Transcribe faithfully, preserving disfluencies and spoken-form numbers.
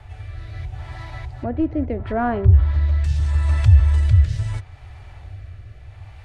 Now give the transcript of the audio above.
What do you think they're drawing?